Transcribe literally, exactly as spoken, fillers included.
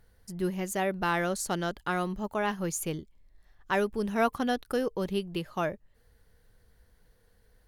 দুহেজাৰ বাৰ চনত আৰম্ভ কৰা হৈছিল আৰু পোন্ধৰখনতকৈও অধিক দেশৰ